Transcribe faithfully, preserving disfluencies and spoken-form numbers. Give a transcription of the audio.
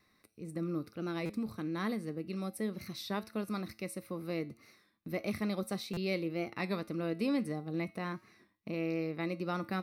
הזדמנות. כלומר, היית מוכנה לזה בגיל מאוד צעיר, וחשבת כל הזמן איך כסף עובד, ואיך אני רוצה שיהיה לי, ואגב, אתם לא יודעים את זה, אבל נטע, ואני דיברנו כמה